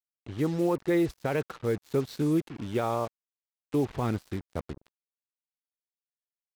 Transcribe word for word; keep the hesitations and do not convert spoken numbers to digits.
یِم موت گٔیہِ سڑک حٲدثو سۭتۍ یا طوفانہٕ سۭتۍ سپٕدۍ۔